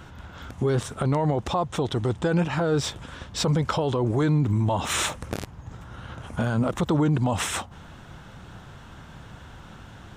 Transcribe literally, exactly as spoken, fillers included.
with a normal pop filter, but then it has something called a wind muff. And I put the wind muff